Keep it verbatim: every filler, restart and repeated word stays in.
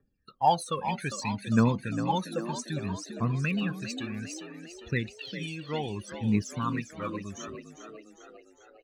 Also interesting to note that most of the students, or many of the students, played key roles in the Islamic Revolution.